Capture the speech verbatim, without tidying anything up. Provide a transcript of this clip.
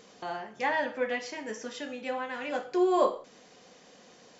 Uh, yeah, the production, the social media one, I only got two.